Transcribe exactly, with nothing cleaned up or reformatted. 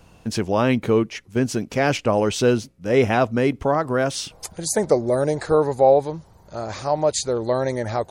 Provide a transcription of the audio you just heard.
Offensive line coach Vincent Cashdollar says they have made progress. I just think the learning curve of all of them, uh, how much they're learning and how